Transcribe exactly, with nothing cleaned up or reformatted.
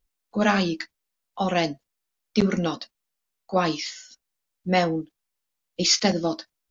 gwraig, oren, diwrnod, gwaith, mewn, eisteddfod